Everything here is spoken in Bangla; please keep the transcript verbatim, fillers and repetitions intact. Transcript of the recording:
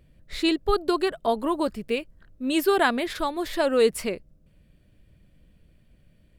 শিল্পোদ্যোগের অগ্রগতিতে মিজোরামের সমস্যা রয়েছে।